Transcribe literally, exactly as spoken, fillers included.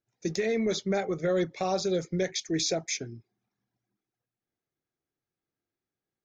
The game was met with very positive mixed reception.